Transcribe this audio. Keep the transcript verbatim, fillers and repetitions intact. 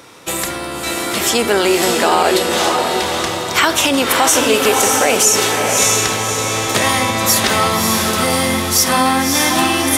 If you believe in God, how can you possibly get depressed?